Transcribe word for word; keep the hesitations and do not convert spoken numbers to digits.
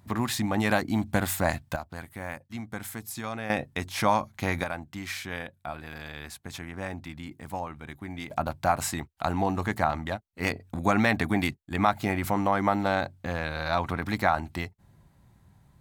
prodursi in maniera imperfetta, perché l'imperfezione è ciò che garantisce alle specie viventi di evolvere, quindi adattarsi al mondo che cambia, e ugualmente quindi le macchine di von Neumann eh, autoreplicanti